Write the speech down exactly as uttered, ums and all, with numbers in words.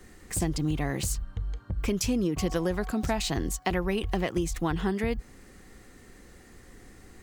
centimeters. Continue to deliver compressions at a rate of at least one hundred